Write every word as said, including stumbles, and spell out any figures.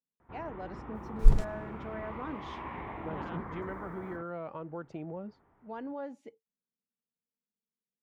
Yeah, let us continue to enjoy our lunch. Nice. Um, Do you remember who your uh, onboard team was? One was